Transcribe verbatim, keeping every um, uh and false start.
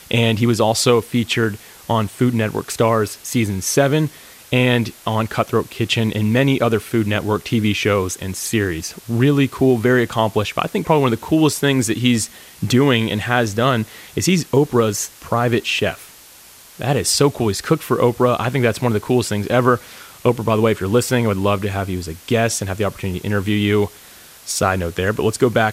And he was also featured on Food Network Stars Season seven and on Cutthroat Kitchen and many other Food Network T V shows and series. Really cool, very accomplished. But I think probably one of the coolest things that he's doing and has done is he's Oprah's private chef. That is so cool. He's cooked for Oprah. I think that's one of the coolest things ever. Oprah, by the way, if you're listening, I would love to have you as a guest and have the opportunity to interview you. Side note there, but let's go back